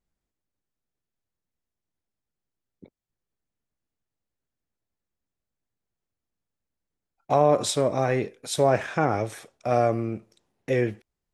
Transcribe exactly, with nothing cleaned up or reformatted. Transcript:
Uh, so I so I have um a